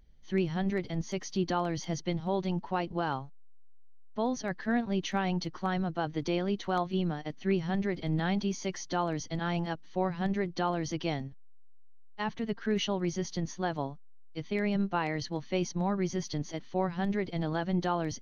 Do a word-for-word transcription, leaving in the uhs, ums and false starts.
three hundred sixty dollars has been holding quite well. Bulls are currently trying to climb above the daily twelve E M A at three hundred ninety-six dollars and eyeing up four hundred dollars again. After the crucial resistance level, Ethereum buyers will face more resistance at four hundred eleven dollars